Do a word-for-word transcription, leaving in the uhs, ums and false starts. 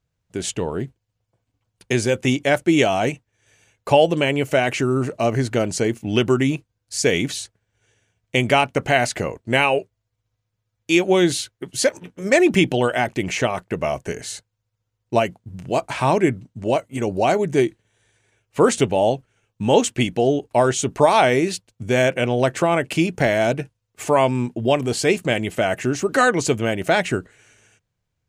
this story, is that the F B I called the manufacturer of his gun safe, Liberty Safes, and got the passcode. Now, it was many people are acting shocked about this. Like, what? How did what? You know, why would they? First of all, most people are surprised that an electronic keypad from one of the safe manufacturers, regardless of the manufacturer,